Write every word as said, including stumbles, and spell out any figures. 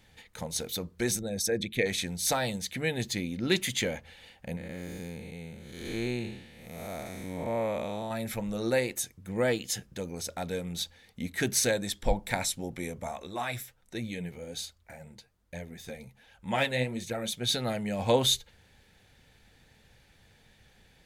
Concepts of business, education, science, community, literature, and line from the late, great Douglas Adams. You could say this podcast will be about life, the universe, and everything. My name is Darren Smithson. I'm your host.